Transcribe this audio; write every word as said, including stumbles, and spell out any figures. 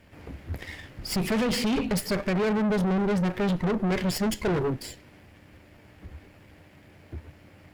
Si fos així, es tractaria d'un dels membres d'aquest grup més recents coneguts.